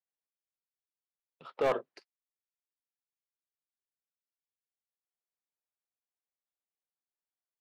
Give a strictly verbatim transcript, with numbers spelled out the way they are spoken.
اخترت.